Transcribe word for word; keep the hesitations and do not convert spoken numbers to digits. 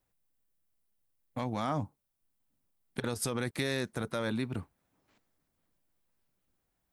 Oh, wow. Pero ¿sobre qué trataba el libro?